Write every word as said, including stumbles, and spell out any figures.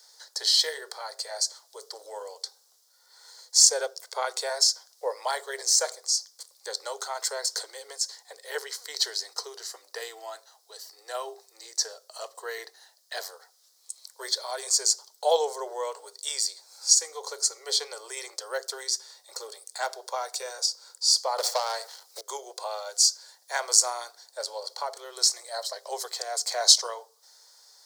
to share your podcast with the world. Set up your podcast or migrate in seconds. There's no contracts, commitments, and every feature is included from day one with no need to upgrade ever. Reach audiences all over the world with easy, single-click submission to leading directories, including Apple Podcasts, Spotify, Google Pods, Amazon, as well as popular listening apps like Overcast, Castro.